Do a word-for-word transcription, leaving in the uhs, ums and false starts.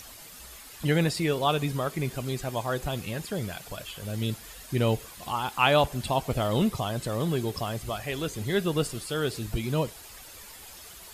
you're going to see a lot of these marketing companies have a hard time answering that question. I mean, you know, I, I often talk with our own clients, our own legal clients about, hey, listen, here's a list of services, but you know what?